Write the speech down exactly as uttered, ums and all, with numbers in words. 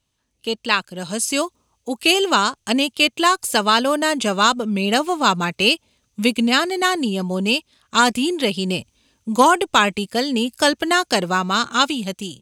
કેટલાક રહસ્યો ઉકેલવા અને કેટલાક સવાલોના જવાબ મેળવવા માટે વિજ્ઞાનના નિયમોને આધીન રહીને ગૉડ પાર્ટિકલની કલ્પના કરવામાં આવી હતી.